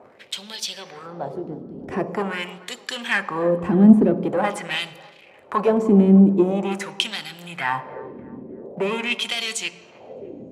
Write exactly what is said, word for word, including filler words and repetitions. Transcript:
정말 제가 모르는 마술들도 가끔은 뜨끔하고 당황스럽기도 하지만 보경 씨는 이 일이 좋기만 합니다. 내일을 기다려질